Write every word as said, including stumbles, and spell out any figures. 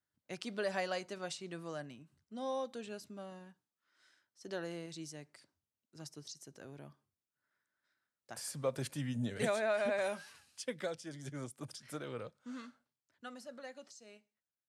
Jaký byly highlighty vaší dovolený? No, to, že jsme si dali řízek za sto třicet euro. Tak. Ty jsi byla teď v té Vídni, víš? Jo, jo, jo, jo. Čekal ti řízek za sto třicet euro. Mm-hmm. No, my jsme byli jako tři.